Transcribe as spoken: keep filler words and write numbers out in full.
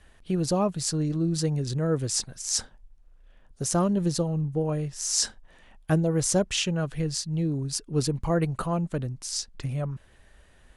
He was obviously losing his nervousness. The sound of his own voice and the reception of his news was imparting confidence to him.